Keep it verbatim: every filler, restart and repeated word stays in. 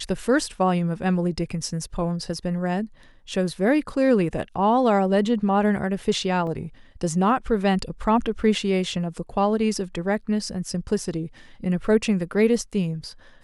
The first volume of Emily Dickinson's poems has been read, shows very clearly that all our alleged modern artificiality does not prevent a prompt appreciation of the qualities of directness and simplicity in approaching the greatest themes,